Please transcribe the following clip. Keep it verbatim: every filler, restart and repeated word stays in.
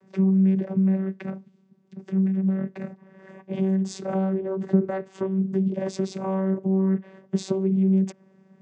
to Mid-America, to Mid-America, and uh, you know, come back from the U S S R or the Soviet Union.